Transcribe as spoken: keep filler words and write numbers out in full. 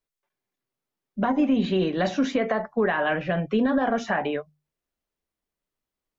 Va dirigir la Societat Coral Argentina de Rosario.